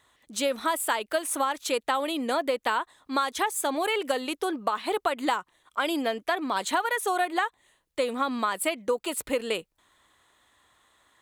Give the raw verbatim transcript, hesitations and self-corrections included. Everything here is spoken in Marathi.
जेव्हा सायकलस्वार चेतावणी न देता माझ्या समोरील गल्लीतून बाहेर पडला आणि नंतर माझ्यावरच ओरडला तेव्हा माझे डोकेच फिरले.